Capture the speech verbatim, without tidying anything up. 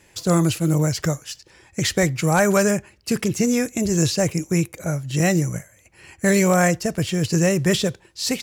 Storms from the west coast. Expect dry weather to continue into the second week of January. Area-wide temperatures today, Bishop six